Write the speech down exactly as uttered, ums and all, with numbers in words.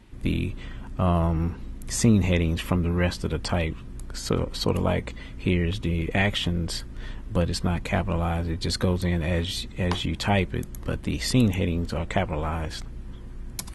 the um, scene headings from the rest of the type. So sort of like here's the actions, but it's not capitalized. It just goes in as as you type it, but the scene headings are capitalized.